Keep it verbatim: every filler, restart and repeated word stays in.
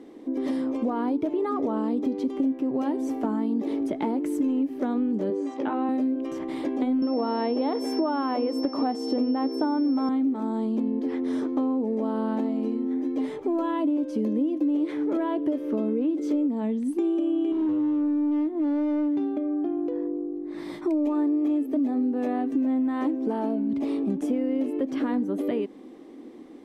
Why, W not why, did you think it was fine to X me from the start? And why, yes, why is the question that's on my mind. Oh, why? Why did you leave me right before reaching our zenith? One is the number of men I've loved, and two is the times I'll say it.